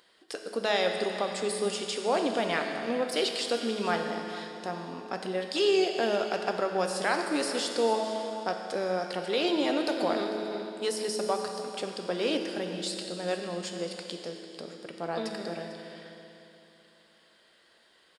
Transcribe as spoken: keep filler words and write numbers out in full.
Куда я вдруг помчусь в случае чего, непонятно. Ну, в аптечке что-то минимальное. Там от аллергии, э, от обработать ранку, если что, от э, отравления, ну, такое. Mm-hmm. Если собака там, чем-то болеет хронически, то, наверное, лучше взять какие-то тоже препараты, mm-hmm. которые...